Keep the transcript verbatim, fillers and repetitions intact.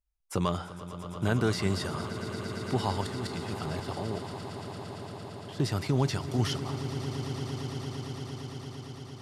怎么，难得闲暇，不好好休息却赶来找我？是想听我讲故事吗？